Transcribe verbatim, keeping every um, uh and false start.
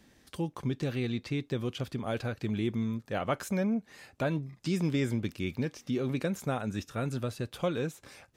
Druck mit der Realität der Wirtschaft, dem Alltag, dem Leben der Erwachsenen, dann diesen Wesen begegnet, die irgendwie ganz nah an sich dran sind, was ja toll ist.